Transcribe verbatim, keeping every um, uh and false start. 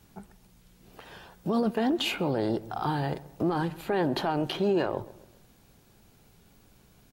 Well, eventually, I, my friend Tan Keo